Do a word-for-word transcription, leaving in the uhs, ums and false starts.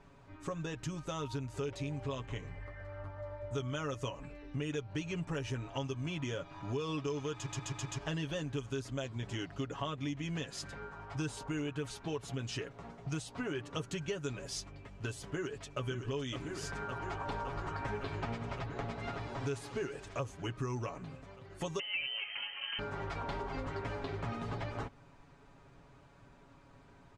From their two thousand thirteen clocking, the marathon made a big impression on the media world over. An event of this magnitude could hardly be missed. The spirit of sportsmanship, the spirit of togetherness, the spirit of employees, the spirit of Wipro Run. For the